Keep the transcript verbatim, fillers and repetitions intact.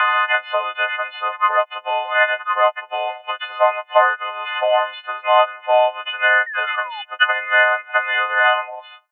and so the difference of corruptible and incorruptible, which is on the part of the forms, does not involve a generic difference between man and the other animals.